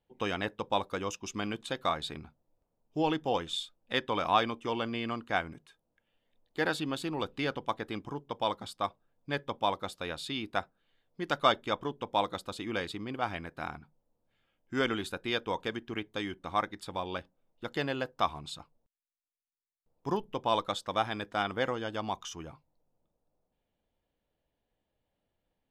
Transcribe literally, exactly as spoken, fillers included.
brutto- ja nettopalkka joskus mennyt sekaisin. Huoli pois, et ole ainut, jolle niin on käynyt. Keräsimme sinulle tietopaketin bruttopalkasta, nettopalkasta ja siitä, mitä kaikkia bruttopalkastasi yleisimmin vähennetään. Hyödyllistä tietoa kevytyrittäjyyttä harkitsevalle ja kenelle tahansa. Bruttopalkasta vähennetään veroja ja maksuja.